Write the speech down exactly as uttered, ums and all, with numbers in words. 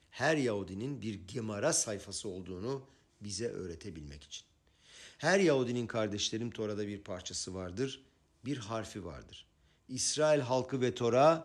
her Yahudinin bir Gemara sayfası olduğunu bize öğretebilmek için. Her Yahudinin kardeşlerim Tora'da bir parçası vardır, bir harfi vardır. İsrail halkı ve Tora